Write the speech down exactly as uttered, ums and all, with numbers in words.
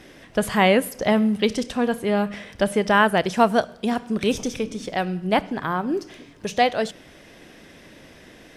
Das heißt, ähm, richtig toll, dass ihr, dass ihr da seid. Ich hoffe, ihr habt einen richtig, richtig ähm, netten Abend. Bestellt euch